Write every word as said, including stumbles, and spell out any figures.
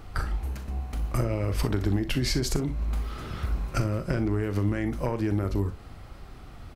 uh, for the Dimitri system, uh, and we have a main audio network.